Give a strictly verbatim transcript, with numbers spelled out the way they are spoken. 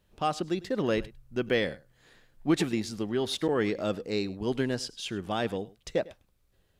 possibly titillate the bear. Which of these is the real story of a wilderness survival tip?